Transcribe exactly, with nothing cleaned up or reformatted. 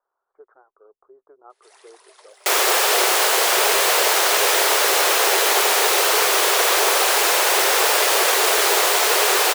Mister Tramper, please do not persuade yourself.